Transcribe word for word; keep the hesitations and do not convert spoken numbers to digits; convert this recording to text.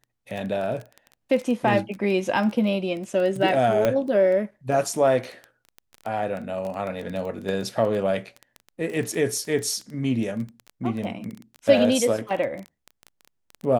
And uh, fifty-five degrees. I'm Canadian, so is that uh, cold or? That's like, I don't know. I don't even know what it is. Probably like it, it's it's it's medium, medium. Okay. So you uh, need a like, sweater. Well,